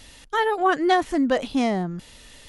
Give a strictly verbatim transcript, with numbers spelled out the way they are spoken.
I don't want nothing but him.